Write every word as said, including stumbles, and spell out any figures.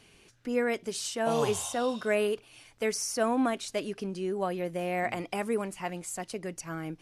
spirit. The show oh. is so great. There's so much that you can do while you're there, and everyone's having such a good time.